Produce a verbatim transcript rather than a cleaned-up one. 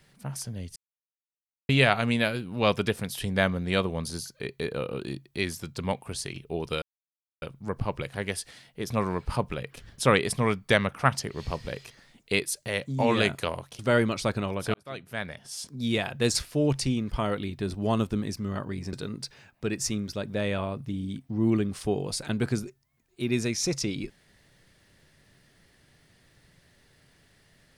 Fascinating. Yeah, I mean, uh, well, the difference between them and the other ones is uh, is the democracy or the uh, republic. I guess it's not a republic. Sorry, it's not a democratic republic. It's an yeah, oligarchy. Very much like an oligarchy. So it's like Venice. Yeah, there's fourteen pirate leaders. One of them is Murat Resident, but it seems like they are the ruling force. And because it is a city...